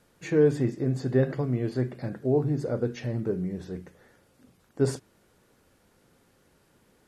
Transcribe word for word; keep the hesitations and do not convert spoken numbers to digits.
Shows his incidental music and all his other chamber music. This